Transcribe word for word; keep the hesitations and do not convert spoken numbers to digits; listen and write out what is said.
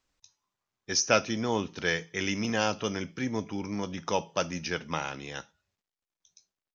È stato inoltre eliminato nel primo turno di Coppa di Germania.